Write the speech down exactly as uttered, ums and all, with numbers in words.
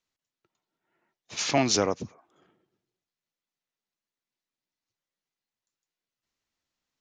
Teffunzreḍ.